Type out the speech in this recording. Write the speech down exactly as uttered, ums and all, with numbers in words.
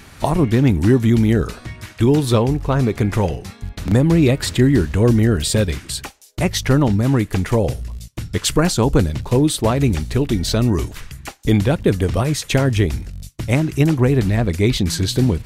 auto-dimming rearview mirror, dual zone climate control, memory exterior door mirror settings, external memory control, express open and close sliding and tilting sunroof, inductive device charging, and integrated navigation system with